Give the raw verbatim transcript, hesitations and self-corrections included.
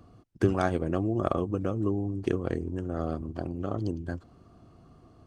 Tương lai thì bạn đó muốn ở bên đó luôn kiểu vậy nên là bạn đó nhìn ra.